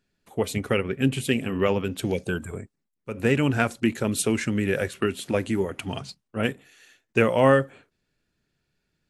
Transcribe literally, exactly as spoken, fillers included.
of course, incredibly interesting and relevant to what they're doing. But they don't have to become social media experts like you are, Tomas, right? There are